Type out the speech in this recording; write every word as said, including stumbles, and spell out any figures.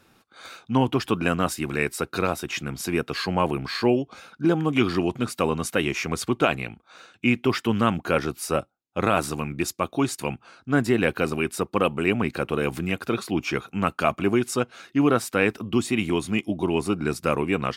Но то, что для нас является красочным светошумовым шоу, для многих животных стало настоящим испытанием. И то, что нам кажется разовым беспокойством, на деле оказывается проблемой, которая в некоторых случаях накапливается и вырастает до серьезной угрозы для здоровья наших